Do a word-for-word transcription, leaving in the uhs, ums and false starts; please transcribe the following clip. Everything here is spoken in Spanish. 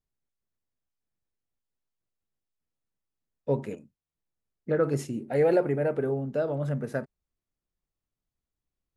Ok, claro que sí. Ahí va la primera pregunta. Vamos a empezar.